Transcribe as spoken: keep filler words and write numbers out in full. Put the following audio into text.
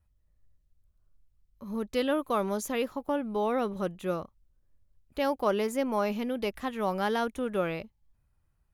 হোটেলৰ কৰ্মচাৰীসকল বৰ অভদ্ৰ। তেওঁ ক'লে যে মই হেনো দেখাত ৰঙালাওটোৰ দৰে।